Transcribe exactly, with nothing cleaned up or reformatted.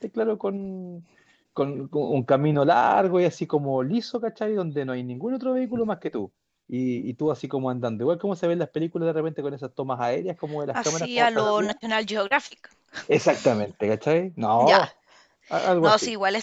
claro, con, con, con un camino largo y así como liso, ¿cachai? Donde no hay ningún otro vehículo más que tú. Y, y tú así como andando. Igual como se ven las películas de repente con esas tomas aéreas, como de las cámaras. Así a como lo pasan. National Geographic. Exactamente, ¿cachai? No, Ya. a- algo No, sí, así. igual es